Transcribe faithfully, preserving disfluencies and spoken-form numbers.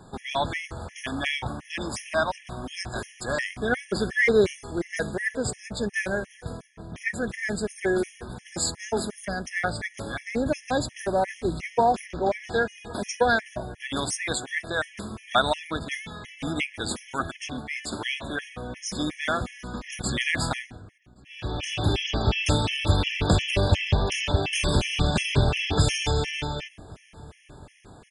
I'll be and now in Seattle today. You know, it was a day that we had breakfast, lunch, and dinner, different kinds of food. The skills were fantastic. And even the nice part about it is you all can go out there and try it. You'll see us right there, right along with you, eating this fourth of two pizza right here. See you there. See you next time.